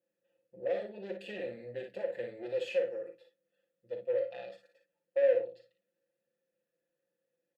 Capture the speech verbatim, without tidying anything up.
"Why would a king be talking with a shepherd?" the boy asked. "Old."